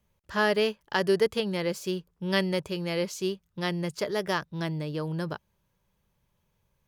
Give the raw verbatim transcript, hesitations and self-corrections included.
ꯐꯔꯦ ꯑꯗꯨꯗ ꯊꯦꯡꯅꯔꯁꯤ, ꯉꯟꯅ ꯊꯦꯡꯅꯔꯁꯤ, ꯉꯟꯅ ꯆꯠꯂꯒ ꯉꯟꯅ ꯌꯧꯅꯕ꯫